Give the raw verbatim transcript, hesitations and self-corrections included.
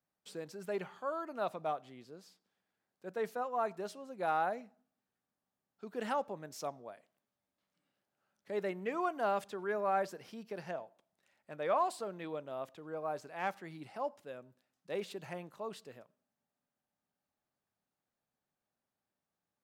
senses, they'd heard enough about Jesus that they felt like this was a guy who could help them in some way. Okay, they knew enough to realize that he could help. And they also knew enough to realize that after he'd helped them, they should hang close to him.